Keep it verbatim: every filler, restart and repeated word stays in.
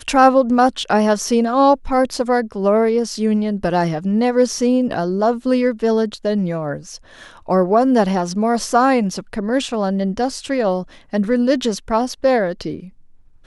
traveled much, I have seen all parts of our glorious Union, but I have never seen a lovelier village than yours, or one that has more signs of commercial and industrial and religious prosperity.